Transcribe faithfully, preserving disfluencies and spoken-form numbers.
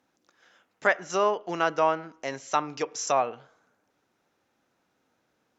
Pretzel Unadon and Samgyeopsal